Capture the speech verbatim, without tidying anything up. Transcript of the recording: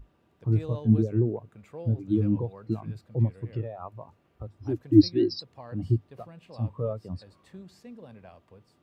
Har vi fått en dialog med Region Gotland om att få gräva för att förhoppningsvis kunna hitta som Sjögrens